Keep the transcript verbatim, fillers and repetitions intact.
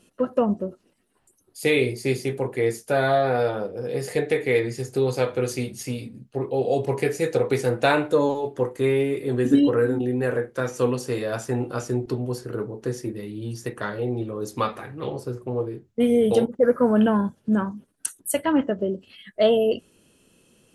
pues tonto. Sí, sí, sí, porque está, es gente que dices tú, o sea, pero sí, sí, por- o, o por qué se tropiezan tanto, por qué en vez de correr en Sí, línea recta solo se hacen, hacen tumbos y rebotes y de ahí se caen y lo desmatan, ¿no? O sea, es como de, sí, yo me oh, quedo como, no, no, sécame esta peli. Eh,